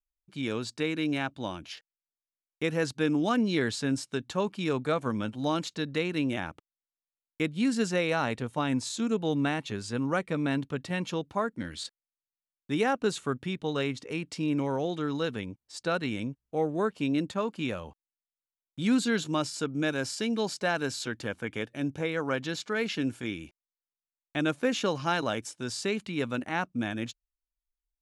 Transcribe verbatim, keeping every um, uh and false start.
Tokyo's dating app launch. It has been one year since the Tokyo government launched a dating app. It uses A I to find suitable matches and recommend potential partners. The app is for people aged eighteen or older living, studying, or working in Tokyo. Users must submit a single status certificate and pay a registration fee. An official highlights the safety of an app managed